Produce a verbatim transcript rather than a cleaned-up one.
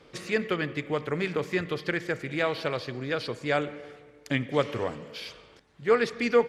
ciento veinticuatro mil doscientos trece afiliados a la Seguridad Social en cuatro años. Yo les pido